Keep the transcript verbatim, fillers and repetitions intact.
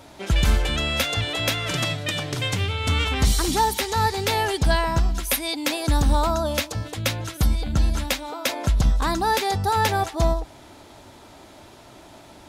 I'm just an ordinary girl sitting in a hallway. I know they turn up.